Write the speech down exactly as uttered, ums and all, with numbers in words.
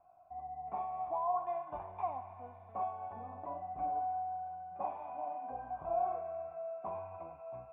wanting the answers to the good, bad, and the hurt.